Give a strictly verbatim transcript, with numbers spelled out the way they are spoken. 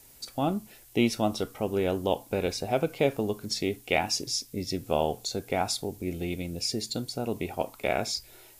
one. These ones are probably a lot better, so have a careful look and see if gas is, is involved. So gas will be leaving the system, so that'll be hot gas.